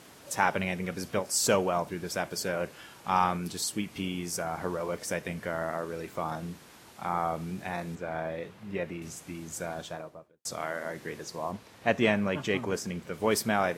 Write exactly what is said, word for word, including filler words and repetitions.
it's happening. I think it was built so well through this episode. Um, just Sweet Pea's uh, heroics, I think, are, are really fun. Um, and uh, yeah, these these uh, shadow puppets are, are great as well. At the end, like Jake listening to the voicemail, I